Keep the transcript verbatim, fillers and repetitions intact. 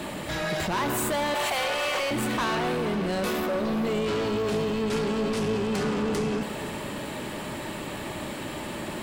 The price of hate is high enough for me.